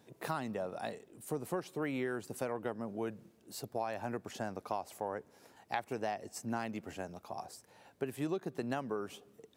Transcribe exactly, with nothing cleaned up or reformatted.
Kind of. I, for the first three years, the federal government would supply one hundred percent of the cost for it. After that, it's ninety percent of the cost. But if you look at the numbers,